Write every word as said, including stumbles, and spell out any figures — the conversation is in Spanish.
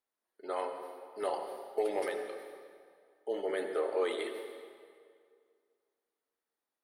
No, no, un momento. un momento, oye .